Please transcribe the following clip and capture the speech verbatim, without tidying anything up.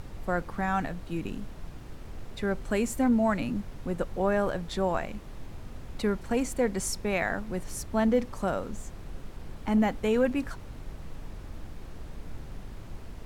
for a crown of beauty, to replace their mourning with the oil of joy, to replace their despair with splendid clothes, and that they would be